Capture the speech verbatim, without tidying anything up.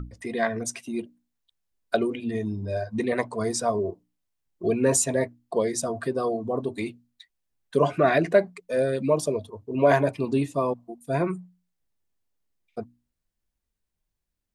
كتير يعني ناس كتير قالوا لي الدنيا هناك كويسة و... والناس هناك كويسة وكده، وبرضك إيه تروح مع عيلتك آه، مرسى مطروح، والمياه هناك نظيفة وفاهم.